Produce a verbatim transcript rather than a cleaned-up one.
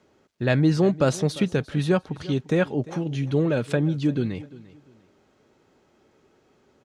La maison passe ensuite à plusieurs propriétaires au cours du dont la famille Dieudonné.